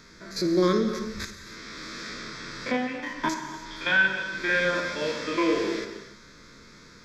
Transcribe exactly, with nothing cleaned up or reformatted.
So one. Stand clear of the door.